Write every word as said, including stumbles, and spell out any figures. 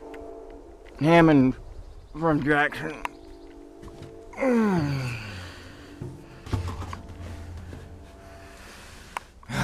Hammond from Jackson.